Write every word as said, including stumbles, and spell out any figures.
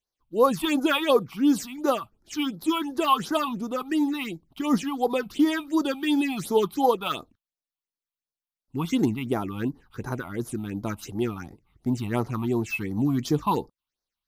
我现在要执行的是遵照上主的命令，就是我们天父的命令所做的。”摩西领着亚伦和他的儿子们到前面来，并且让他们用水沐浴之后，